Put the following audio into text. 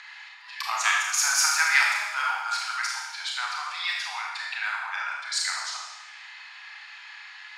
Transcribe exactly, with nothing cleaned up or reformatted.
Alltså, så, så att jag vet inte om det skulle bli stort just, men jag tror vi tror tycker det är roligare än tyskarna. Så.